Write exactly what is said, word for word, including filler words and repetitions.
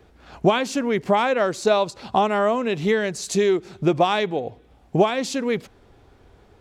Why should we pride ourselves on our own adherence to the Bible? Why should we